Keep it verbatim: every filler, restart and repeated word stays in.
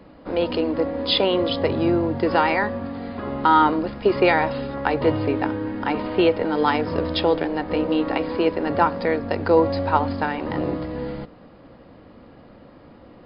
Making the change that you desire, um, with P C R F, I did see that. I see it in the lives of children that they meet. I see it in the doctors that go to Palestine and